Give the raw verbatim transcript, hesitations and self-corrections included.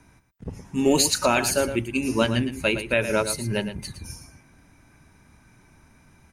Most cards are between one and five paragraphs in length.